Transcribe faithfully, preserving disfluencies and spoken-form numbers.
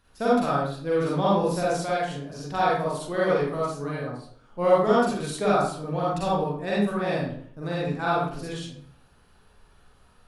Sometimes there was a mumble of satisfaction as the tie fell squarely across the rails, or a grunt of disgust when one tumbled end from end and landed out of position.